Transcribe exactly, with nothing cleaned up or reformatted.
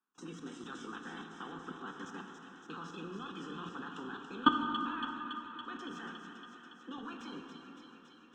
This message just matter. I want to put my face that. Because enough is enough for that woman. Enough. Ah, wait a second. No, wait a